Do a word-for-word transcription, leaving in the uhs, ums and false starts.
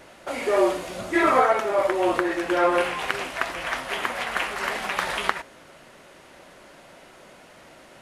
He goes, give him a round of applause, ladies and gentlemen.